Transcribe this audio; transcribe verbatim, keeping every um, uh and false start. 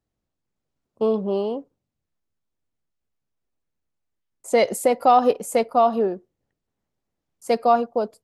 Uhum. Você corre, você corre, você corre quanto